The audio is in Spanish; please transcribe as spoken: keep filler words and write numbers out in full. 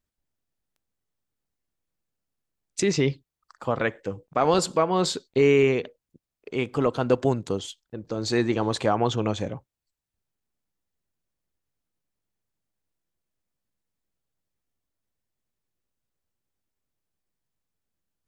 Sí, sí, correcto. Vamos, vamos eh, eh, colocando puntos. Entonces, digamos que vamos uno cero.